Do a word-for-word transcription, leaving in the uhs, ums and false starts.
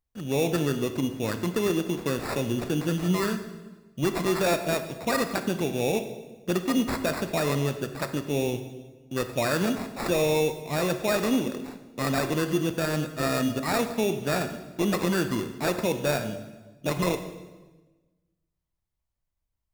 role that we're looking for. I think that we're looking for a solutions engineer, which is a, a, quite a technical role, but it didn't specify any of the technical requirements, so I applied anyways. And I interviewed with them, and I told them, in the interview, I told them, like, hey,